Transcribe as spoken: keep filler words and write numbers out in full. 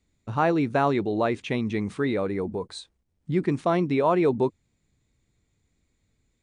Highly valuable, life-changing free audiobooks. You can find the audiobook